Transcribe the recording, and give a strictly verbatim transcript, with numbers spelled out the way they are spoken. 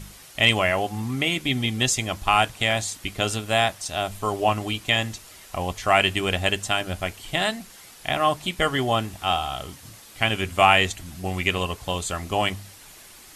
Anyway, I will maybe be missing a podcast because of that uh, for one weekend. I will try to do it ahead of time if I can, and I'll keep everyone uh, kind of advised when we get a little closer. I'm going